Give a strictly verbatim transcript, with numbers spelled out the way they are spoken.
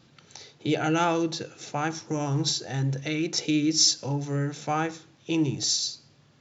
He allowed five runs and eight hits over five innings.